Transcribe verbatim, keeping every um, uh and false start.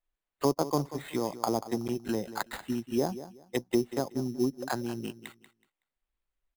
Tota confusió a la temible Axídia et deixa un buit anímic.